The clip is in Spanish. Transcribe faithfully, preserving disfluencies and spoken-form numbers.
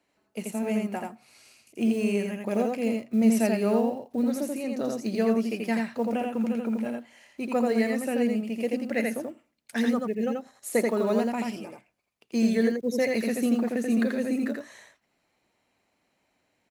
esa venta. Y recuerdo que me salió unos asientos y yo dije, ya, comprar, comprar, comprar. Y cuando ya me sale mi ticket impreso, ay no, primero se colgó la página. Y yo le puse F cinco, F cinco, F cinco.